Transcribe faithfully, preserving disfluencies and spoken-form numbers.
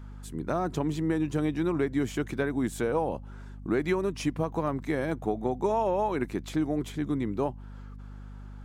점심 메뉴 정해주는 라디오쇼 기다리고 있어요. 라디오는 쥐팍과 함께 고고고 이렇게 칠공칠구 님도